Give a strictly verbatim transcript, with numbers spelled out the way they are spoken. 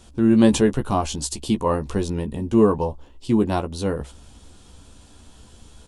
The rudimentary precautions to keep our imprisonment endurable he would not observe.